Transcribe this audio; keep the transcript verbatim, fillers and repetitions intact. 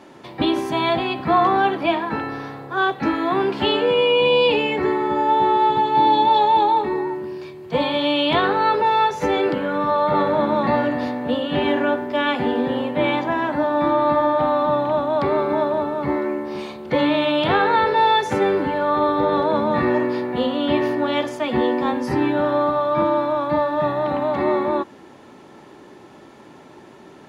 Misericordia a tu ungido. Te amo, Señor, mi roca y liberador. Te amo, Señor, mi fuerza y canción.